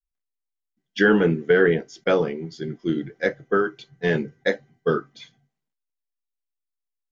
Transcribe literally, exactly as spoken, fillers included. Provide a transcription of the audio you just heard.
German variant spellings include Ecbert and Ecbert.